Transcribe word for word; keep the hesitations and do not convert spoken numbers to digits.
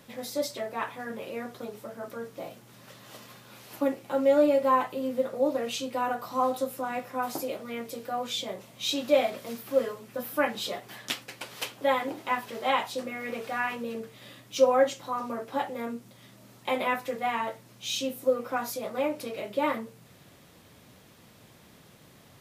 Her sister got her an airplane for her birthday. When Amelia got even older, she got a call to fly across the Atlantic Ocean. She did, and flew the Friendship. Then, after that, she married a guy named George Palmer Putnam, and after that, she flew across the Atlantic again